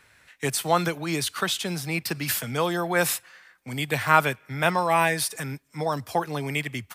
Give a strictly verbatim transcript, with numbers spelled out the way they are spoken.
It's one that we as Christians need to be familiar with. We need to have it memorized, and more importantly, we need to be